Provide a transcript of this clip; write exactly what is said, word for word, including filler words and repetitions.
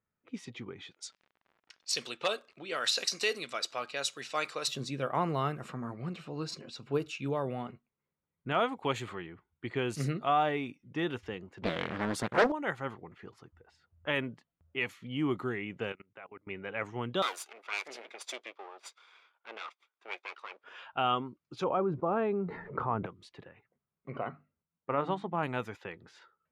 these situations. Simply put, we are a sex and dating advice podcast where we find questions either online or from our wonderful listeners, of which you are one. Now I have a question for you, because mm-hmm. I did a thing today, and I was like, I wonder if everyone feels like this. And if you agree, then that would mean that everyone does. In fact, because two people is enough to make that claim. Um, so I was buying condoms today. Okay. But I was also buying other things.